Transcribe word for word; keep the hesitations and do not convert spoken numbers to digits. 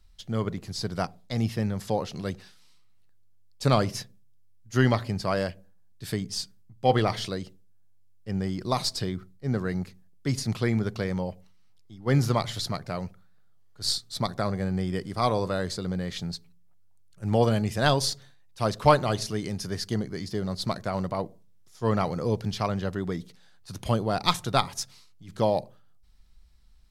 Nobody considered that anything, unfortunately. Tonight, Drew McIntyre defeats Bobby Lashley in the last two in the ring, beats him clean with a Claymore. He wins the match for SmackDown, because SmackDown are going to need it. You've had all the various eliminations. And more than anything else, it ties quite nicely into this gimmick that he's doing on SmackDown about throwing out an open challenge every week, to the point where after that, you've got